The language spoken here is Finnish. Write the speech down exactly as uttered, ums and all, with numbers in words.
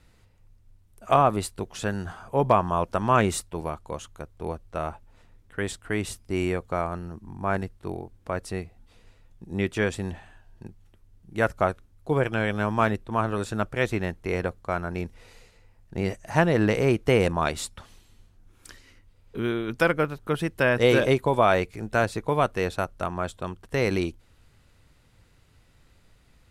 aavistuksen Obamalta maistuva, koska tuota Chris Christie, joka on mainittu paitsi New Jerseyn jatkaa kuvernöörinä, on mainittu mahdollisena presidenttiehdokkaana, niin, niin hänelle ei tee maistu. Tarkoitatko sitä, että... Ei, ei kova, ei, tai se kova tee saattaa maistua, mutta tee liikkuu.